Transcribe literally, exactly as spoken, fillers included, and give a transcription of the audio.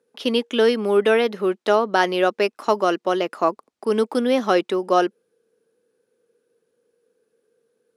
খিনিক লৈ মোৰ দৰে ধূৰ্ত বা নিৰপেক্ষ গল্প লেখক কোনো কোনোৱে হয়তো গল্প